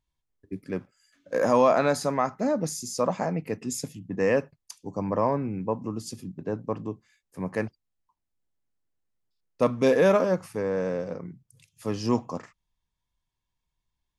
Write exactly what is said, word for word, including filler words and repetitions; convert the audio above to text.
كليب. هو انا سمعتها بس الصراحه يعني كانت لسه في البدايات، وكان مروان بابلو لسه في البدايات برضو، فما كان. طب ايه رايك في في الجوكر؟